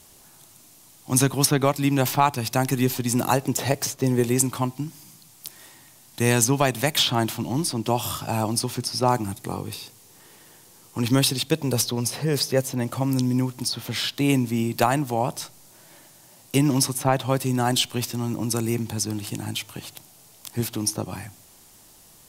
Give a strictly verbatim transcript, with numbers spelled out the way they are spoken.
Unser großer Gott, liebender Vater, ich danke dir für diesen alten Text, den wir lesen konnten, der so weit weg scheint von uns und doch äh, uns so viel zu sagen hat, glaube ich. Und ich möchte dich bitten, dass du uns hilfst, jetzt in den kommenden Minuten zu verstehen, wie dein Wort in unsere Zeit heute hineinspricht und in unser Leben persönlich hineinspricht. Hilf du uns dabei.